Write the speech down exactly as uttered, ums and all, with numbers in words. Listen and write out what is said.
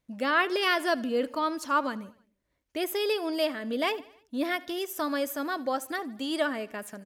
गार्डले आज भिड कम छ भने, त्यसैले उनले हामीलाई यहाँ केही समयसम्म बस्न दिइरहेका छन्।